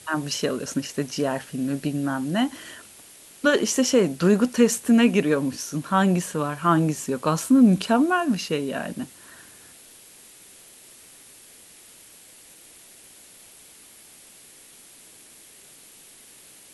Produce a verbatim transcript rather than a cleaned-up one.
Sen bir şey alıyorsun işte ciğer filmi bilmem ne. Da işte şey duygu testine giriyormuşsun. Hangisi var, hangisi yok. Aslında mükemmel bir şey yani.